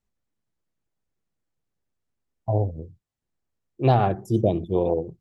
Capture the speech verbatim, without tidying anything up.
哦，那基本就